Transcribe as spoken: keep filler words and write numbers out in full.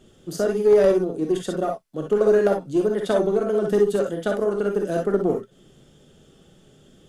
സംസാരിക്കുകയായിരുന്നു യതീഷ് ചന്ദ്ര. മറ്റുള്ളവരെല്ലാം ജീവൻ രക്ഷാ ഉപകരണങ്ങൾ ധരിച്ച് രക്ഷാപ്രവർത്തനത്തിൽ ഏർപ്പെടുമ്പോൾ